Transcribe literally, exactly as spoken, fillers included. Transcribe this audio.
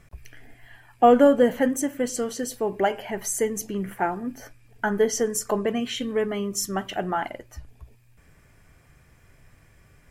Although defensive resources for black have since been found, Anderson's combination remains much admired.